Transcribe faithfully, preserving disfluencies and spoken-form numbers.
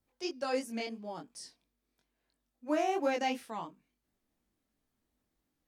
did those men want? Where were they from?